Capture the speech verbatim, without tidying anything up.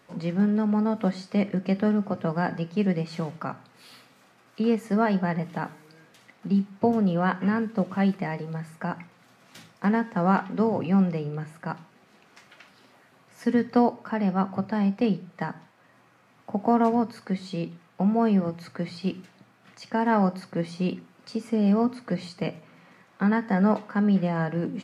自分のものとして受け取ることができるでしょうか。イエスは言われた。律法には何と書いてありますか。あなたはどう読んでいますか。すると彼は答えて言った。心を尽くし、思いを尽くし、力を尽くし、知性を尽くして、あなたの神である